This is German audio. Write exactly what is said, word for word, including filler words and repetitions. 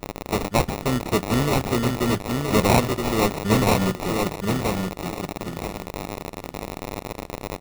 Das Wachstum Verbindungsverlieferung gerade in Relation damit